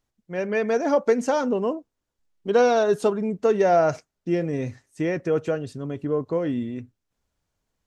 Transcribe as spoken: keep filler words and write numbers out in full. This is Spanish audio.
Me, me, me deja pensando, ¿no? Mira, el sobrinito ya tiene siete, ocho años, si no me equivoco, y